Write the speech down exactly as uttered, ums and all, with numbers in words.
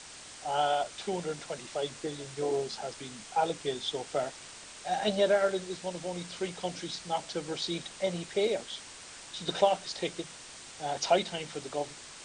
Uh, two hundred twenty-five billion euros has been allocated so far, uh, and yet Ireland is one of only three countries not to have received any payout. So the clock is ticking. Uh, it's high time for the government